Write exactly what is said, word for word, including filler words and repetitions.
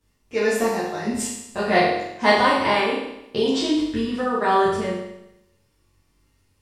Give us the headlines. Okay. Headline A, Ancient Beaver Relative